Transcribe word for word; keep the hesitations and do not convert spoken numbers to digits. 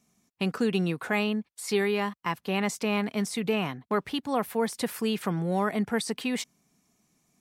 including Ukraine, Syria, Afghanistan, and Sudan, where people are forced to flee from war and persecution.